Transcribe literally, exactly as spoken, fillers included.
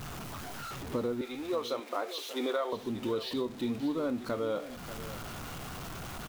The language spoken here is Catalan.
Per a dirimir els empats, primarà la puntuació obtinguda en cada